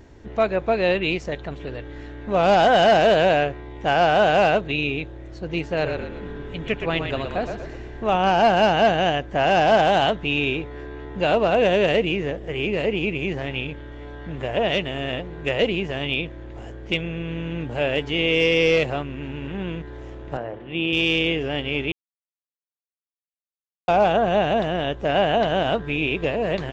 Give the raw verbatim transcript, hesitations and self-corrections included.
Paga, paga, reset comes with it. Va, ta, vi. So these are intertwined gamakas. Va, ta, vi. Ga, va, ga, ri, za, ri, ga, ri, ri, za, ni. Ga, na, ga, ri, za, ni. Patim bhajeham. Pari, za, ni, ri. Va, ta, vi, ga, na.